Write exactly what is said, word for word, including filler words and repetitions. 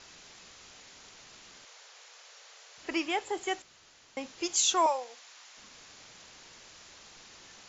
привет сосед пить шоу